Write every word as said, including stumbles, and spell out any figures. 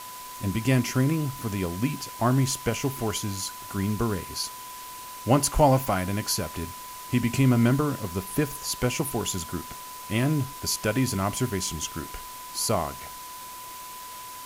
and began training for the elite Army Special Forces Green Berets. Once qualified and accepted, he became a member of the fifth Special Forces Group and the Studies and Observations Group, S O G.